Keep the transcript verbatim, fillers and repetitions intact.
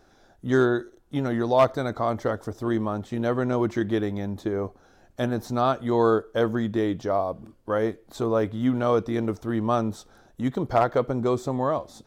you're, you know, you're locked in a contract for three months. You never know what you're getting into. And it's not your everyday job, right? So like, you know, at the end of three months, you can pack up and go somewhere else.